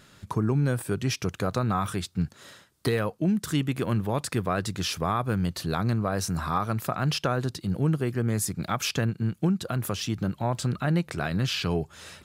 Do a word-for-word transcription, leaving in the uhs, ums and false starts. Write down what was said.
Kolumne für die Stuttgarter Nachrichten. Der umtriebige und wortgewaltige Schwabe mit langen weißen Haaren veranstaltet in unregelmäßigen Abständen und an verschiedenen Orten eine kleine Show.